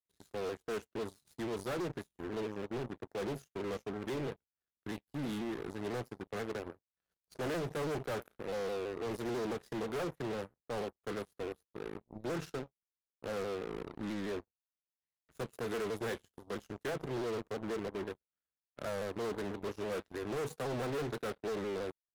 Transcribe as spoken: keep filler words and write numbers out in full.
Я считаю, что с его занятостью мы должны многие поклониться, что он нашел время прийти и заниматься этой программой. С момента того, как э, он заменил Максима Галкина, стало количество больше, э, и, собственно говоря, вы знаете, что с Большим театром много проблем были, э, много недожелателей, но с того момента, как он